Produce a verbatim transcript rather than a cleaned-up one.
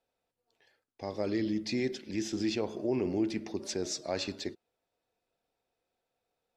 Parallelität ließe sich auch ohne Multiprozess-Architektur